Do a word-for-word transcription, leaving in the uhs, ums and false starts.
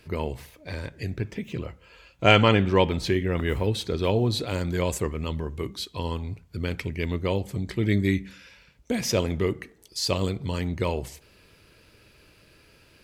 golf uh, in particular. Uh, my name is Robin Seeger. I'm your host, as always. I'm the author of a number of books on the mental game of golf, including the best-selling book, Silent Mind Golf.